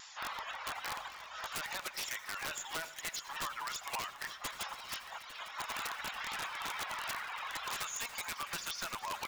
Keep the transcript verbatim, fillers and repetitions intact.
The heaven shaker has left its murderous mark. The sinking of the Mississinawa